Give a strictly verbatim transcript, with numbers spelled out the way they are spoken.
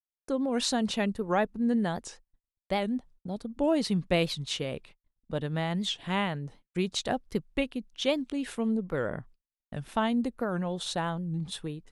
Till more sunshine to ripen the nut. Then, not a boy's impatient shake, but a man's hand reached up to pick it gently from the burr, and find the kernel sound and sweet.